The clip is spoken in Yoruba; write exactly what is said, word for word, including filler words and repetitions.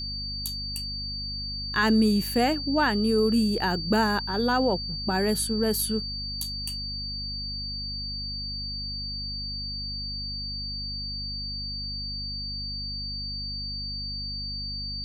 Àmì ìfẹ́ wà ní orí àgbá aláwọ̀ pupa rẹ́súrẹ́sú.